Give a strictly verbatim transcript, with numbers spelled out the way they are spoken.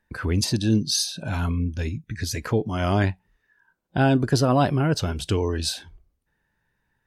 coincidence, um, they because they caught my eye, and because I like maritime stories.